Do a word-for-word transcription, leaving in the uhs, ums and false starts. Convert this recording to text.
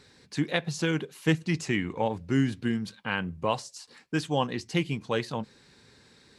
to episode fifty-two of Booze, Booms and Busts. This one is taking place on